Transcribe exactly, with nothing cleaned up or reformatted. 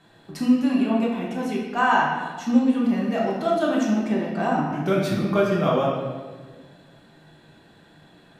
등등 이런 게 밝혀질까 주목이 좀 되는데 어떤 점에 주목해야 될까요? 일단 지금까지 나왔